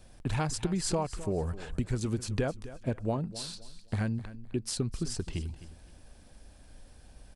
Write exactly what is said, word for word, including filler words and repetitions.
It has to be sought for because of its depth at once and its simplicity.